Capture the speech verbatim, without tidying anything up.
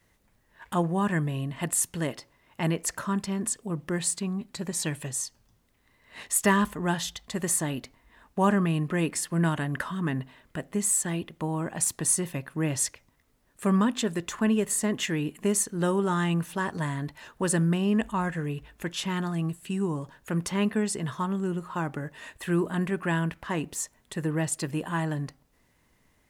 A water main had split, and its contents were bursting to the surface. Staff rushed to the site. Water main breaks were not uncommon, but this site bore a specific risk. For much of the twentieth century, this low-lying flatland was a main artery for channeling fuel from tankers in Honolulu Harbor through underground pipes to the rest of the island.